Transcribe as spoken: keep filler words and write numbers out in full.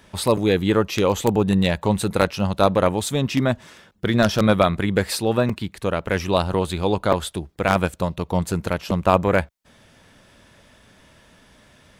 oslavuje výročie oslobodenia koncentračného tábora vo Osvienčime. Prinášame vám príbeh Slovenky, ktorá prežila hrôzy holokaustu práve v tomto koncentračnom tábore.